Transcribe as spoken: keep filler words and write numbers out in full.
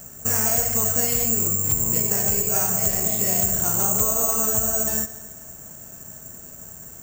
את כוחנו ותביא בהמשך הרבות.